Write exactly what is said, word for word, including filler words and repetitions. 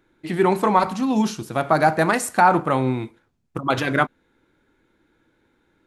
que virou um formato de luxo. Você vai pagar até mais caro para um, para uma diagramação.